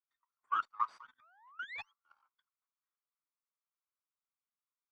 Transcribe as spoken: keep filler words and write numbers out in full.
First, I say